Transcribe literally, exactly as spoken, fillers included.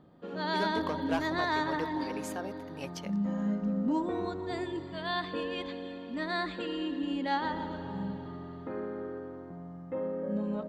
Bilang berkontraho matrimonio con Elizabeth Nietzsche. Nalimutan kahit nahihirap, mga